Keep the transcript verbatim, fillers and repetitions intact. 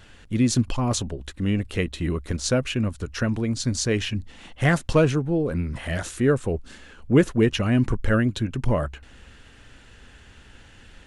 It is impossible to communicate to you a conception of the trembling sensation, half pleasurable and half fearful, with which I am preparing to depart.